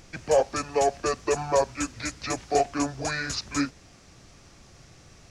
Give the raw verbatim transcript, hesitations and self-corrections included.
You popping off at the mouth, you get your fucking weed split.